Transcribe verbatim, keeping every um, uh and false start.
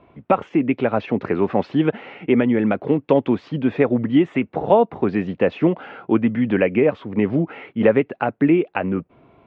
Par ses déclarations très offensives, Emmanuel Macron tente aussi de faire oublier ses propres hésitations. Au début de la guerre, souvenez-vous, il avait appelé à ne